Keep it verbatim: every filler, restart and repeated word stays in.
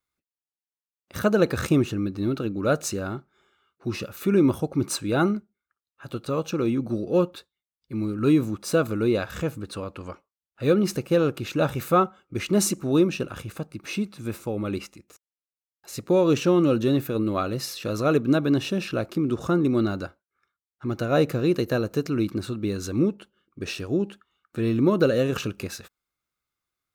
אחד הלקחים של מדיניות רגולציה הוא שאפילו אם החוק מצוין, התוצאות שלו יהיו גרועות אם הוא לא יבוצע ולא יאכף בצורה טובה. היום נסתכל על כשלי אכיפה בשני סיפורים של אכיפה טיפשית ופורמליסטית. הסיפור הראשון הוא על ג'ניפר נואלס, שעזרה לבנה בן השש להקים דוכן לימונדה. המטרה העיקרית הייתה לתת לו להתנסות ביזמות, בשירות וללמוד על הערך של כסף.